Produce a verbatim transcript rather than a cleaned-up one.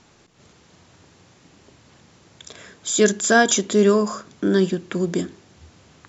сердца четырех на ютубе